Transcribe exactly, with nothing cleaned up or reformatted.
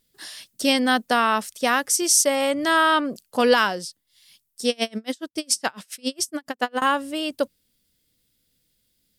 και να τα φτιάξεις σε ένα κολάζ. Και μέσω της αφής να καταλάβει το